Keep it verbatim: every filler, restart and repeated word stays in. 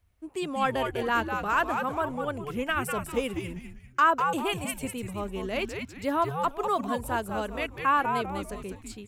शांति murder एलाक बाद हमर मोन घृणा सँ भरि गेल। आब एहन स्थिति भऽ गेल अछि जे हम अपनो भनसाघर में ठाढ़ नहि भऽ सकैत छी।